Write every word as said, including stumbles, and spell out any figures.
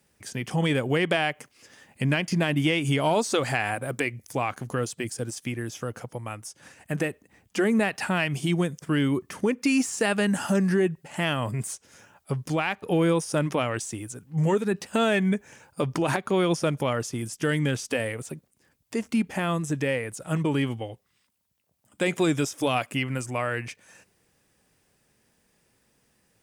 And he told me that way back in nineteen ninety-eight, he also had a big flock of grosbeaks at his feeders for a couple months, and that during that time, he went through twenty-seven hundred pounds of black oil sunflower seeds, more than a ton of black oil sunflower seeds during their stay. It was like fifty pounds a day. It's unbelievable. Thankfully, this flock, even as large